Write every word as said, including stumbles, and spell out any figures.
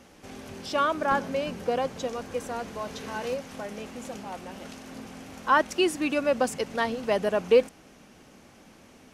शाम रात में गरज चमक के साथ बौछारें पड़ने की संभावना है। आज की इस वीडियो में बस इतना ही। Weather update